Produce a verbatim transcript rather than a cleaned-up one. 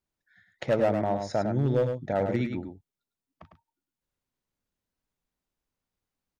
Ke la malsanulo daŭrigu!